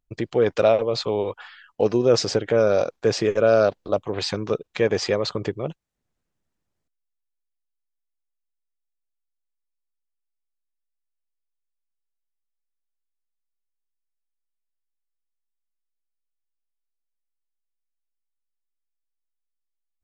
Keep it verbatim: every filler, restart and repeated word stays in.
tipo de trabas o, o dudas acerca de si era la profesión do- que deseabas continuar?